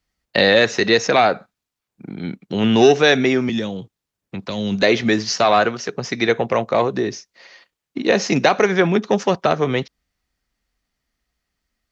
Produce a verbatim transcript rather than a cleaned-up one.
É, seria, sei lá, um novo é meio milhão. Então, dez meses de salário você conseguiria comprar um carro desse. E assim, dá pra viver muito confortavelmente.